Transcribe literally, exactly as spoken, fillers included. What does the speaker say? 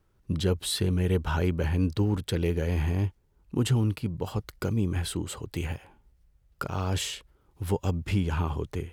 جب سے میرے بھائی بہن دور چلے گئے ہیں مجھے ان کی بہت کمی محسوس ہوتی ہے۔ کاش وہ اب بھی یہاں ہوتے۔